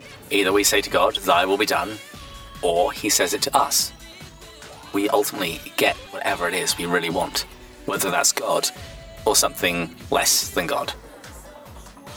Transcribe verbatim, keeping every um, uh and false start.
Either we say to God, thy will be done, or he says it to us. We ultimately get whatever it is we really want, whether that's God or something less than God.